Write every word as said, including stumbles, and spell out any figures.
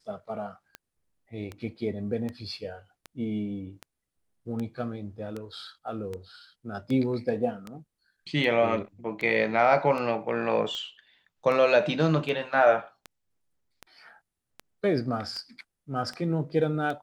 está para eh, que quieren beneficiar y únicamente a los, a los nativos de allá, ¿no? Sí, eh, porque nada con, lo, con, los, con los latinos no quieren nada. Pues más, más que no quieran nada